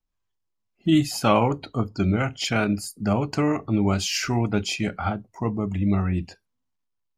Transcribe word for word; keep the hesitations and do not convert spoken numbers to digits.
He thought of the merchant's daughter and was sure that she had probably married.